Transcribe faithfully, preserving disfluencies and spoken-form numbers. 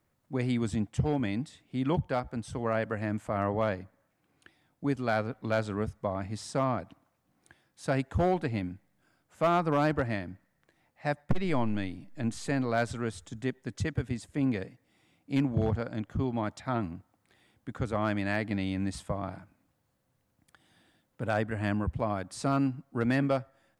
where he was in torment, he looked up and saw Abraham far away, with Lazarus by his side. So he called to him, "Father Abraham, have pity on me and send Lazarus to dip the tip of his finger in water and cool my tongue, because I am in agony in this fire." But Abraham replied, "Son, remember